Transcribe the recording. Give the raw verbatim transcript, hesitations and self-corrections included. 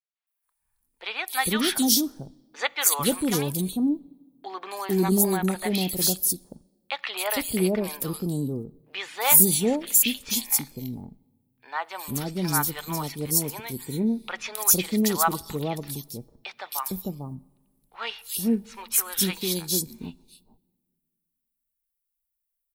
Привет, Надюша. Привет, Надюша. За пироженками. Улыбнулась знакомая продавщица. Эклеры, Эклеры рекомендую. рекомендую. Безе исключительно. Надя мужественно отвернулась от витрины, протянула через прилавок букет. Это вам. Это вам. Ой, Ой смутилась женщина. женщина.